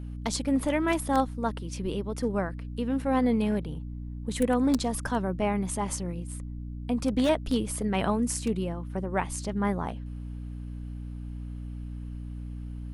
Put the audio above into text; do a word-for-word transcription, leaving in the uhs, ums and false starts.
I should consider myself lucky to be able to work, even for an annuity, which would only just cover bare necessaries, and to be at peace in my own studio for the rest of my life.